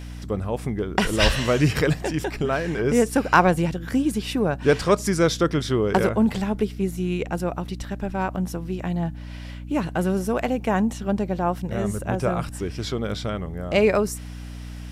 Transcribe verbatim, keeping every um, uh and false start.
über den Haufen gelaufen, weil die relativ klein ist. So, aber sie hat riesig Schuhe. Ja, trotz dieser Stöckelschuhe. Also ja. unglaublich, wie sie also auf die Treppe war und so wie eine, ja, also so elegant runtergelaufen ja, ist. Mit Mitte also, achtzig, ist schon eine Erscheinung, ja. A O